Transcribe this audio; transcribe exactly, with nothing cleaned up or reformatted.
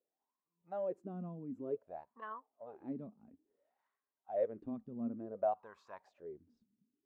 No, it's not always like that. No? I don't. I, I haven't talked to a lot of men about their sex dreams.